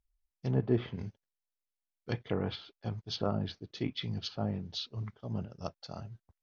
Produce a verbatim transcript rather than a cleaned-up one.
In addition, Beckerus emphasized the teaching of science, uncommon at that time.